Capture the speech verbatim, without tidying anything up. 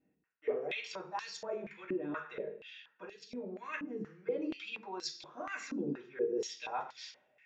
Right? So that's why you put it out there. But if you want as many people as possible to hear this stuff,